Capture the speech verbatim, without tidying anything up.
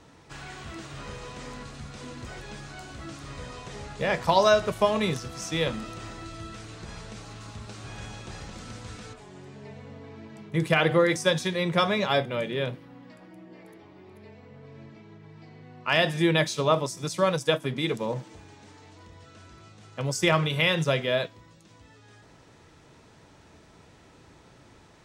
Yeah, call out the phonies if you see them. New category extension incoming? I have no idea. I had to do an extra level, so this run is definitely beatable. And we'll see how many hands I get.